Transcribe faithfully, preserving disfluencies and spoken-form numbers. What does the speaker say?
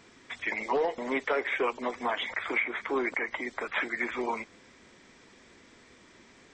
Стингол. Не так все однозначно. Существуют какие-то цивилизованные